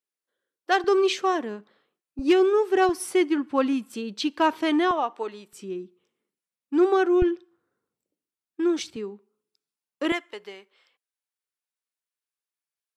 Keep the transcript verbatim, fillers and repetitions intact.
Dar, domnișoară, eu nu vreau sediul poliției, ci cafeneaua poliției. Numărul? Nu știu. Repede.